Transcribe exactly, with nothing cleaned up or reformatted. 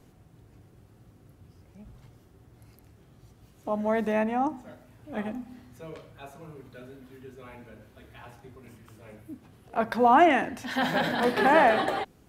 Okay. One more, Daniel? Sorry. Okay. Um, so as someone who doesn't do design, but like ask people to do design. A client. Okay.